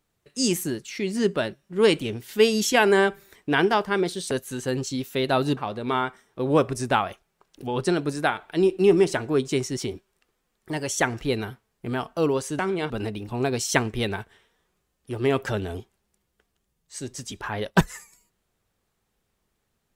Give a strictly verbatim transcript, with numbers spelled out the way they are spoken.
意思去日本、瑞典飞一下呢？难道他们是乘直升机飞到日跑的吗？呃、我也不知道哎、欸，我真的不知道。啊、你你有没有想过一件事情？那个相片呢、啊？有没有俄罗斯当年日本的领空那个相片呢、啊？有没有可能是自己拍的？